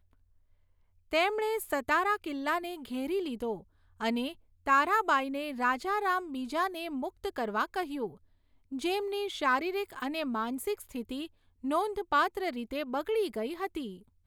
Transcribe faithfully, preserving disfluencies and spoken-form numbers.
તેમણે સતારા કિલ્લાને ઘેરી લીધો અને તારાબાઈને રાજારામ બીજાને મુક્ત કરવા કહ્યું, જેમની શારીરિક અને માનસિક સ્થિતિ નોંધપાત્ર રીતે બગડી ગઈ હતી.